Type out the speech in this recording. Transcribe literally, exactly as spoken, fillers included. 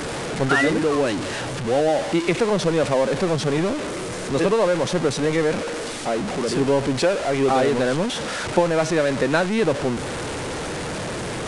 ¿Y esto con sonido, a favor? ¿Esto con sonido? Nosotros lo vemos, ¿eh? Pero se tiene que ver ahí. Si lo podemos pinchar, aquí lo tenemos. Ahí tenemos. Pone básicamente nadie, dos puntos.